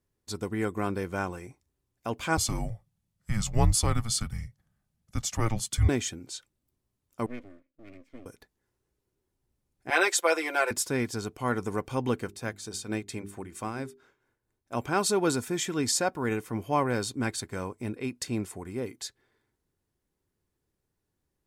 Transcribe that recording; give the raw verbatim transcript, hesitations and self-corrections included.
of the Rio Grande Valley, El Paso is one side of a city that straddles two nations, a river running through it. Annexed by the United States as a part of the Republic of Texas in eighteen forty-five, El Paso was officially separated from Juarez, Mexico in eighteen forty-eight.